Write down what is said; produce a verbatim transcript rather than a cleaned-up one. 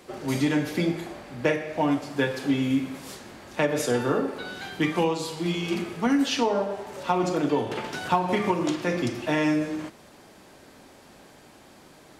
We didn't think that point that we have a server because we weren't sure how it's going to go, how people will take it. And